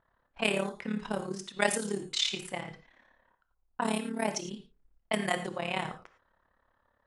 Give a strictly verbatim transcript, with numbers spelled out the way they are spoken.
Pale, composed, resolute, she said, "I am ready," and led the way out.